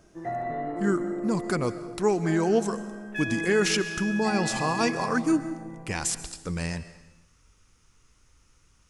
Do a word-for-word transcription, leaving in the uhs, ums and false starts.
You're not gonna throw me over with the airship two miles high, are you? Gasped the man.